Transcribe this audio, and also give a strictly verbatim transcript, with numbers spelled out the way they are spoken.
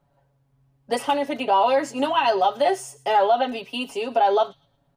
this one hundred fifty dollars, you know why I love this? And I love M V P too, but I love